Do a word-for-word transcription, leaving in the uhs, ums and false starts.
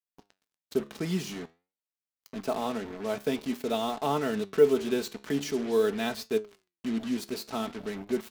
to please you and to honor you. Lord, I thank you for the honor and the privilege it is to preach your word, and ask that you would use this time to bring good